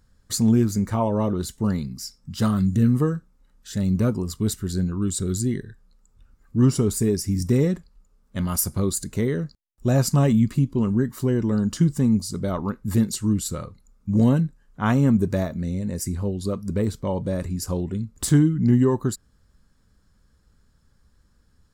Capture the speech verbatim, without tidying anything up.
Person lives in Colorado Springs. John Denver? Shane Douglas whispers into Russo's ear. Russo says he's dead? Am I supposed to care? Last night, you people and Ric Flair learned two things about Vince Russo. One, I am the Batman, as he holds up the baseball bat he's holding. Two, New Yorkers